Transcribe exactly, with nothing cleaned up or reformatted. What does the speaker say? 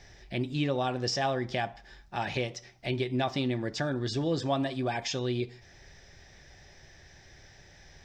and eat a lot of the salary cap uh, hit and get nothing in return. Rasul is one that you actually